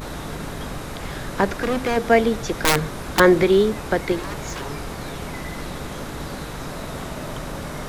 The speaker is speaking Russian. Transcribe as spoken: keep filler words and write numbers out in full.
Открытая политика. Андрей Потылицын.